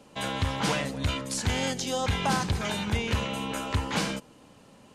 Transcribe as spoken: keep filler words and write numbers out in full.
When you turned your back on me.